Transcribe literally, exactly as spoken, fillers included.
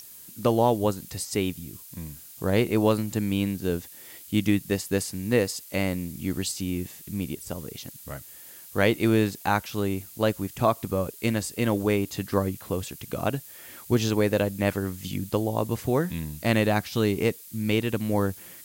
the law wasn't to save you, mm. right? It wasn't a means of you do this, this, and this, and you receive immediate salvation. Right. Right? It was actually, like we've talked about, in a, in a way to draw you closer to God, which is a way that I'd never viewed the law before. Mm. And it actually, it made it a more